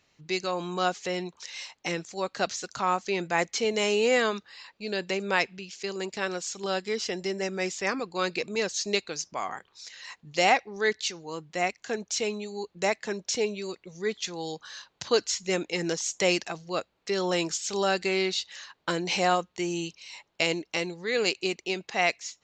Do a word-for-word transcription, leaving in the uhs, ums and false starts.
big old muffin and four cups of coffee, and by ten A M, you know, they might be feeling kinda sluggish, and then they may say, "Imma go and get me a Snickers bar." That ritual, that continual that continued ritual puts them in a state of what? Feeling sluggish, unhealthy, and and really it impacts